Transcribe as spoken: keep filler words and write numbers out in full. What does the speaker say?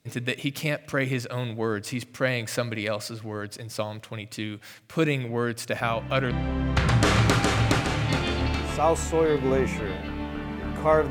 And that he can't pray his own words. He's praying somebody else's words in Psalm twenty-two, putting words to how utter. South Sawyer Glacier carved